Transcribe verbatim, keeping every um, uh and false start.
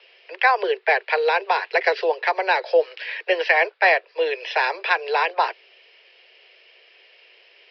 เก้าหมื่นแปดพันล้านบาทและกระทรวงคมนาคม หนึ่งแสนแปดหมื่นสามพันล้านบาท